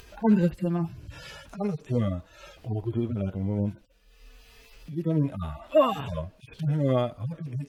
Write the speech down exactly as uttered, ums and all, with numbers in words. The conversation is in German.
Anderes Thema. Anderes Thema. Oh, gute Überleitung. Moment. Vitamin A. Oh. So. Ich habe heute